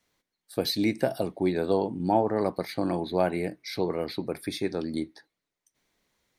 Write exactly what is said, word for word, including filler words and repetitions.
Facilita al cuidador moure la persona usuària sobre la superfície del llit.